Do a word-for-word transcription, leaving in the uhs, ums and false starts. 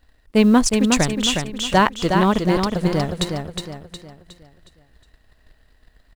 They must retrench. That did not admit of a doubt.